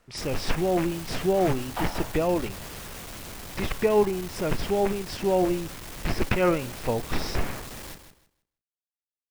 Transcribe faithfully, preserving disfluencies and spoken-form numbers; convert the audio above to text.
are slowly, slowly disappearing. These buildings are slowly, slowly disappearing, folks.